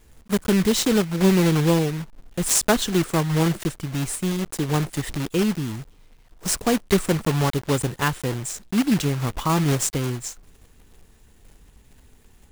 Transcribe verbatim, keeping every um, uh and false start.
The condition of women in Rome, especially from one fifty B C to one fifty A D, was quite different from what it was in Athens, even during her palmiest days.